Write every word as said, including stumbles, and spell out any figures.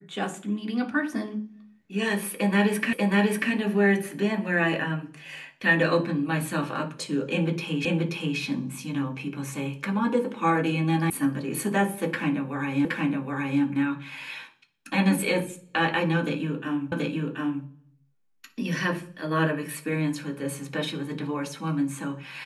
just meeting a person. Yes, and that is and that is kind of where it's been, where I um trying to open myself up to invitation invitations. You know, people say, "Come on to the party," and then I somebody. So that's the kind of where I am, kind of where I am now. And it's it's I, I know that you um that you um you have a lot of experience with this, especially with a divorced woman. So